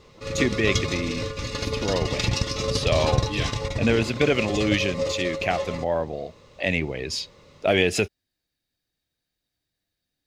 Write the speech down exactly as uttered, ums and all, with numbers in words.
too big to be throwaway. So, yeah. And there was a bit of an allusion to Captain Marvel anyways. I mean, it's a